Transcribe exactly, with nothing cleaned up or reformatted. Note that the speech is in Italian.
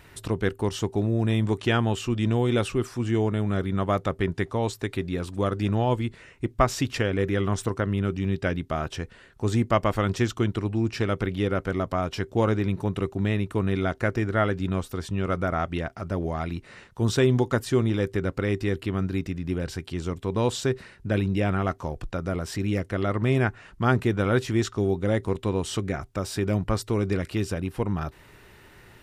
nostro percorso comune invochiamo su di noi la sua effusione, una rinnovata Pentecoste che dia sguardi nuovi e passi celeri al nostro cammino di unità e di pace. Così Papa Francesco introduce la preghiera per la pace, cuore dell'incontro ecumenico, nella cattedrale di Nostra Signora d'Arabia ad Awali, con sei invocazioni lette da preti e archimandriti di diverse chiese ortodosse, dall'indiana alla copta, dalla siriaca all'armena, ma anche dall'arcivescovo greco ortodosso Gattas e da un pastore della Chiesa riformata.